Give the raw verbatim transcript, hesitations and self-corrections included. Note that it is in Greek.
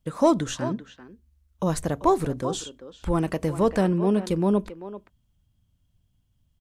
ερχόντουσαν, ο Αστραπόβροντος, που ανακατευόταν μόνο και μόνο